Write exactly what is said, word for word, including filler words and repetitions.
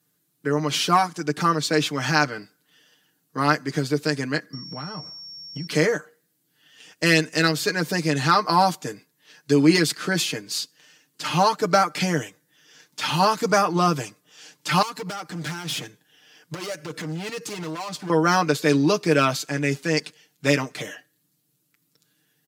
They're almost shocked at the conversation we're having, right? Because they're thinking, wow, you care. And, and I'm sitting there thinking, how often do we as Christians talk about caring, talk about loving, talk about compassion, but yet the community and the lost people around us, they look at us and they think they don't care.